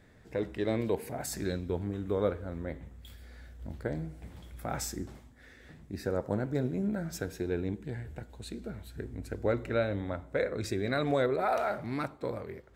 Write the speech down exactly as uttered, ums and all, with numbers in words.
Está alquilando fácil en dos mil dólares al mes. Ok, fácil. Y se la pones bien linda, o sea, si le limpias estas cositas, se, se puede alquilar en más. Pero, y si viene almueblada, más todavía.